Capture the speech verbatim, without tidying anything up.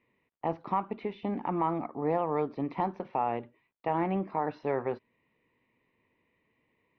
As competition among railroads intensified, dining car service